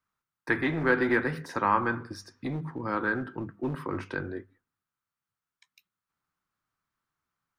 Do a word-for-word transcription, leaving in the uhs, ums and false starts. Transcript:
Der gegenwärtige Rechtsrahmen ist inkohärent und unvollständig.